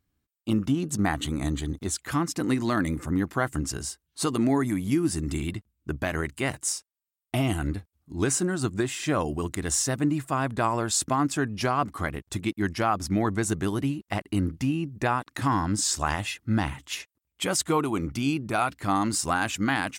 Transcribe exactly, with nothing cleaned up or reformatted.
Indeed's matching engine is constantly learning from your preferences, so the more you use Indeed, the better it gets. And listeners of this show will get a seventy-five dollars sponsored job credit to get your jobs more visibility at Indeed.com slash match. Just go to Indeed.com slash match